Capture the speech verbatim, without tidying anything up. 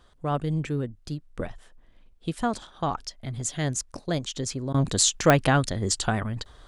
Robin drew a deep breath. He felt hot, and his hands clenched as he longed to strike out at his tyrant.